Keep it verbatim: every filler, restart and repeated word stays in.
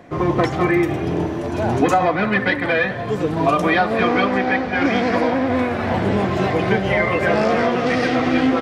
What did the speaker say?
Tutaj, ktorý udáva veľmi pekné, alebo jazdia veľmi pekné rýchlo.